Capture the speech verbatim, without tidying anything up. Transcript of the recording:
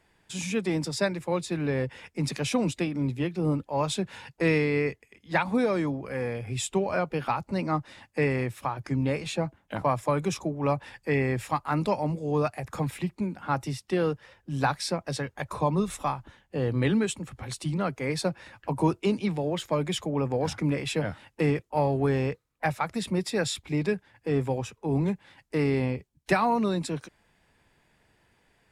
Så synes jeg, det er interessant i forhold til øh, integrationsdelen i virkeligheden også. Øh, jeg hører jo øh, historier, beretninger øh, fra gymnasier, ja. fra folkeskoler, øh, fra andre områder, at konflikten har decideret lagt sig, altså er kommet fra øh, Mellemøsten, fra Palæstina og Gaza, og gået ind i vores folkeskoler, vores ja. gymnasier, ja. Øh, og øh, er faktisk med til at splitte øh, vores unge. Øh, der er jo noget integrationsdel